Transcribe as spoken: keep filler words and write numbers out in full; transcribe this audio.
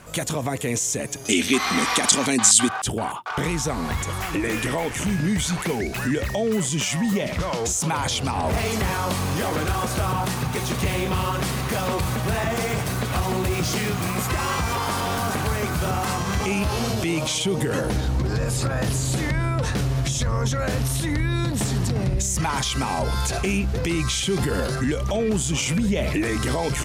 quatre-vingt-quinze sept et Rythme quatre-vingt-dix-huit trois présente les grands crus musicaux le onze juillet. Smash Mouth. Hey now, you're an all-star. Get your game on, go play. Only shooting stars break the mold. Et Big Sugar. Smash Mouth et Big Sugar le onze juillet. Les grands crus